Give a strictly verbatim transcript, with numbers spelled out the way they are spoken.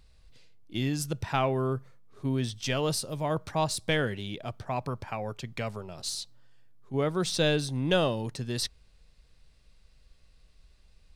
Is the power who is jealous of our prosperity a proper power to govern us? Whoever says no to this